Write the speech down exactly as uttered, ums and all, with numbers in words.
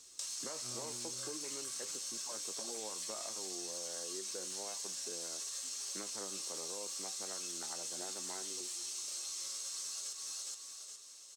بس هو الخوف كله من حتة إن هو يتطور بقى ويبدأ إن هو ياخد آه، مثلا قرارات مثلا على بني آدم معين.